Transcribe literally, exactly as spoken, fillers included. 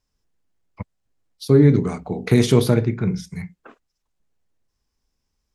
そういうのがこう継承されていくんですね。